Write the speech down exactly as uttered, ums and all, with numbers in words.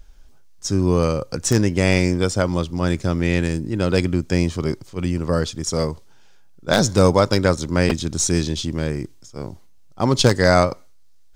to uh, attend the game. That's how much money come in, and you know they can do things for the for the university. So that's dope. I think that was a major decision she made. So I'm gonna check her out.